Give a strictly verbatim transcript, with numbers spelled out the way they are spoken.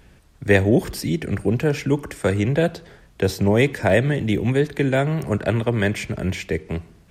Wer hochzieht und runterschluckt, verhindert, dass neue Keime in die Umwelt gelangen und andere Menschen anstecken.